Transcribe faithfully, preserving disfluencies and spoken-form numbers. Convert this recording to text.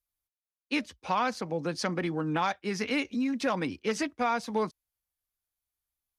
It's possible that somebody were not, is it, you tell me, is it possible